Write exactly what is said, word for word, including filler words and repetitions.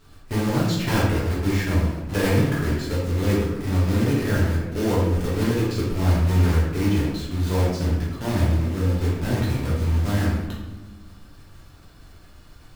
In the last chapter, it was shown that an increase of the labor in a limited area or with a limited supply of indirect agents results in a decline in the relative energy of the environment.